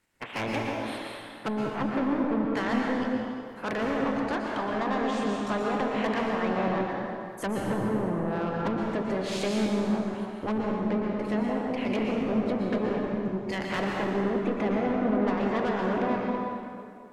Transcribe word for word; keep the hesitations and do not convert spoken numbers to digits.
أو ممكن كنت عندي حرية أكتر، أو إن أنا مش مقيدة بحاجة معينة، سواء أنت تشتغل وأنا بنت فاهمة الحاجات اللي كنت كنت على حريتي تماما واللي عايزاه بعملها